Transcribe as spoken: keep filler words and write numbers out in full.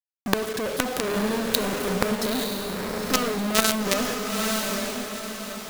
Dokta Apollo Milton Obote, Paul Mwanga,